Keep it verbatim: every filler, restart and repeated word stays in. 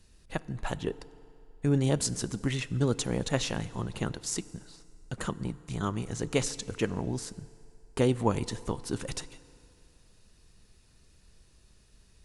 Captain Paget, who in the absence of the British military attaché on account of sickness, accompanied the army as a guest of General Wilson, gave way to thoughts of etiquette.